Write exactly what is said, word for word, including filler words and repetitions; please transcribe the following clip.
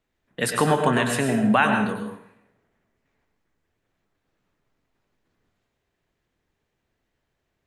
Es como ponerse en un bando.